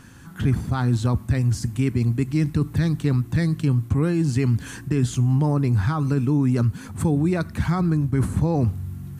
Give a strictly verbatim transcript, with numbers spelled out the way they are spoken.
Sacrifice of thanksgiving. Begin to thank him, thank him, praise him this morning. Hallelujah. For we are coming before